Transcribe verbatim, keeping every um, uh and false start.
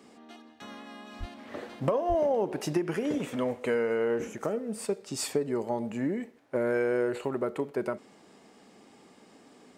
Bon, petit débrief, donc euh, je suis quand même satisfait du rendu. Euh, je trouve le bateau peut-être un